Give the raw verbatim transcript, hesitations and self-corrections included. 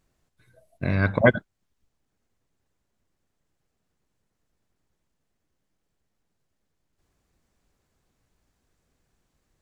É, qual é-